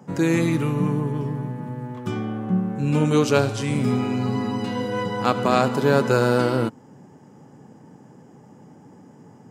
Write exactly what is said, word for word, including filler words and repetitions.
no meu jardim, a pátria da